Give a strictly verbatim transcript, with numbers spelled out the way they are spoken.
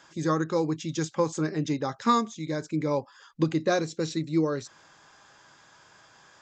his article, which he just posted on N J dot com. So you guys can go look at that, especially if you are a